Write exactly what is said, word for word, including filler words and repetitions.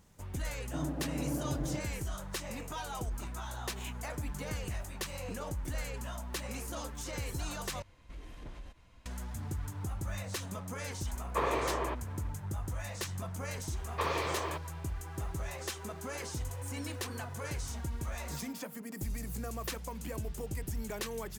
Play, no play. It's all change. Ni pala uka. Every day, no play. Ni so change. Ni yo my pressure, my pressure, my pressure, my pressure, my pressure, my pressure. Sini puna pressure. Jinx fi bi fi bi fi na ma fe pampia mo pocket ngano.